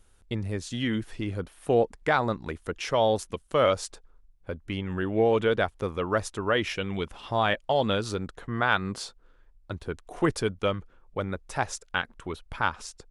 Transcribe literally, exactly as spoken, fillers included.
In his youth he had fought gallantly for Charles the First, had been rewarded after the Restoration with high honours and commands, and had quitted them when the Test Act was passed.